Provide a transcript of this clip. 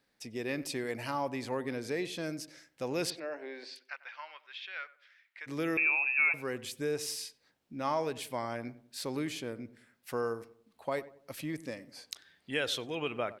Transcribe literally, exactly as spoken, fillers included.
to get into, and how these organizations, the listener who's at the helm of the ship, could literally leverage this knowledge find solution for quite a few things. Yeah, so a little bit about